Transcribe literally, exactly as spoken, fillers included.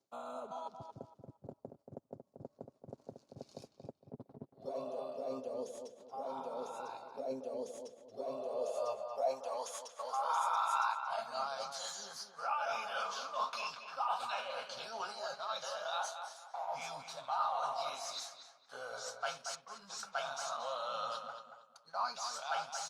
Nice space.